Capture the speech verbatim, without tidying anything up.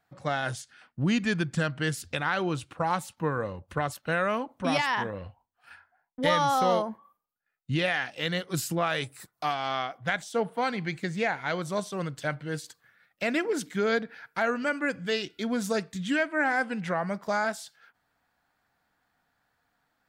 class, we did the Tempest, and I was Prospero. Prospero? Prospero. Yeah. Whoa. And so, yeah, and it was like, uh, that's so funny because, yeah, I was also in the Tempest, and it was good. I remember they, it was like, did you ever have in drama class